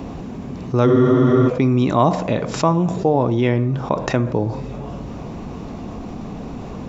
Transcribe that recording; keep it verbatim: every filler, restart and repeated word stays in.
Dropping me off at Fang Huo Yuan Temple.